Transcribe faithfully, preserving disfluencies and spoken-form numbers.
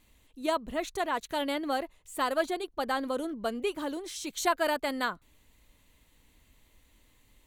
या भ्रष्ट राजकारण्यांवर सार्वजनिक पदांवरून बंदी घालून शिक्षा करा त्यांना.